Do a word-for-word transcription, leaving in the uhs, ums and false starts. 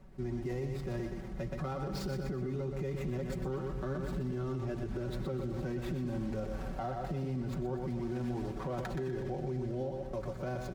We engaged a, a private sector relocation expert. Ernst and Young had the best presentation, and uh, our team is working with them with the criteria of what we want of a facet.